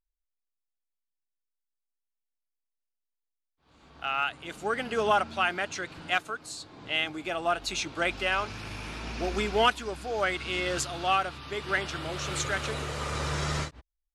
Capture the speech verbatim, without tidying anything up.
Uh, if we're going to do a lot of plyometric efforts and we get a lot of tissue breakdown, what we want to avoid is a lot of big range of motion stretching.